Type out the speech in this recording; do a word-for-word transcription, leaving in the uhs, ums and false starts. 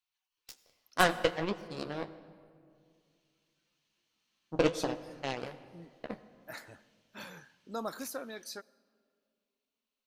Anche da vicino brucia la pagaia. No, ma questa è la mia reazione.